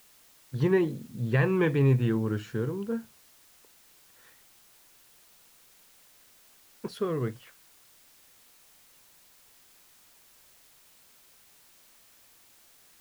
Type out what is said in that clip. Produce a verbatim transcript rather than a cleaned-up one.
Yine yenme beni diye uğraşıyorum da. Sor bakayım.